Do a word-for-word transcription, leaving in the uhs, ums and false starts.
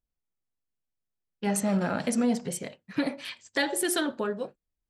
Ya sé, no, es muy especial. Tal vez es solo polvo,